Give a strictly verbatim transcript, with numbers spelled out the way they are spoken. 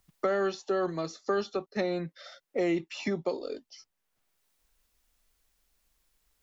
barrister must first obtain a pupillage.